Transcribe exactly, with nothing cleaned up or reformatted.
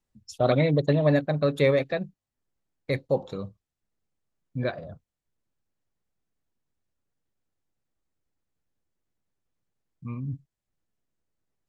Sekarang ini biasanya banyak kan kalau cewek kan K-pop tuh. Enggak ya. Hmm.